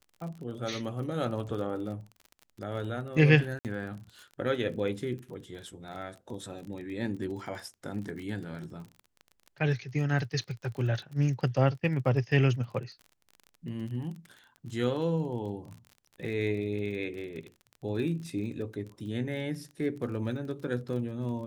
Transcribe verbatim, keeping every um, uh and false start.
Ah, pues a lo mejor me lo anoto, la verdad. La verdad no, no tenía ni idea. Pero oye, Boichi, Boichi es una cosa muy bien, dibuja bastante bien, la verdad. Claro, es que tiene un arte espectacular. A mí, en cuanto a arte, me parece de los mejores. Ujú. Yo, eh, Boichi, lo que tiene es que, por lo menos en Doctor Stone, yo no